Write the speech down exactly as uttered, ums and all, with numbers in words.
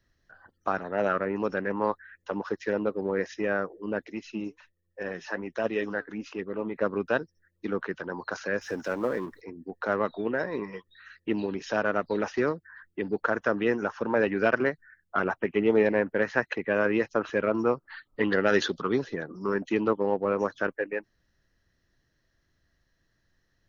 Para nada, ahora mismo tenemos, estamos gestionando, como decía, una crisis eh, sanitaria y una crisis económica brutal, y lo que tenemos que hacer es centrarnos en, en buscar vacunas, en inmunizar a la población y en buscar también la forma de ayudarle a las pequeñas y medianas empresas que cada día están cerrando en Granada y su provincia. No entiendo cómo podemos estar pendientes